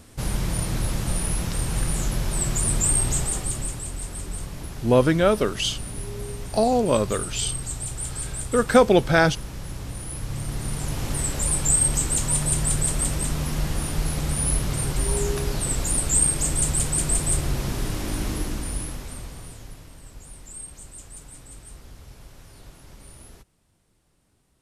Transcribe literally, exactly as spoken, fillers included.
Loving others. All others. There are a couple of past